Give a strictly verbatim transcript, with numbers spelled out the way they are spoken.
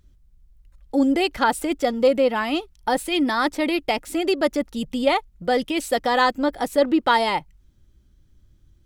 उं'दे खासे चंदे दे राहें असें ना छड़े टैक्सें दी बचत कीती ऐ बल्के सकारात्मक असर बी पाया ऐ!